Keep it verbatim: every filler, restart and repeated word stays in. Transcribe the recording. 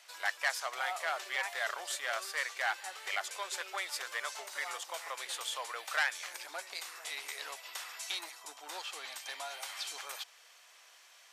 La Casa Blanca advierte a Rusia acerca de las consecuencias de no cumplir los compromisos sobre Ucrania. El tema es que eh, era inescrupuloso en el tema de sus relaciones.